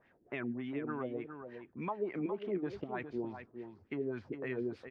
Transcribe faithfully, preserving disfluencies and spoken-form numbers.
and reiterate, my, making disciples is, is